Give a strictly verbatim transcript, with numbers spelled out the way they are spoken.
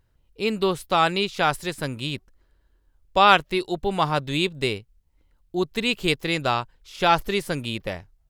हिंदुस्तानी शास्त्रीय संगीत भारती उपमहाद्वीप दे उत्तरी खेतरें दा शास्त्री संगीत ऐ।